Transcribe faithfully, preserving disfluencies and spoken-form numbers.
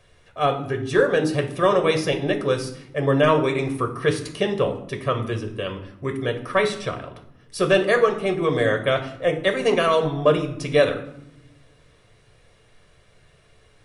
Um, the Germans had thrown away Saint Nicholas and were now waiting for Christkindl to come visit them, which meant Christ child. So then everyone came to America and everything got all muddied together.